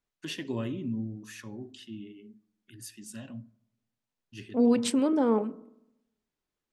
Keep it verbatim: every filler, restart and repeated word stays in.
Tu chegou aí no show que eles fizeram de O retorno? último não.